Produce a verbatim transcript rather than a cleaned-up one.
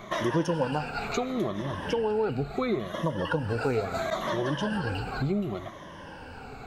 你会中文吗？中文啊，中文我也不会耶。那我更不会呀。我们中文、英文。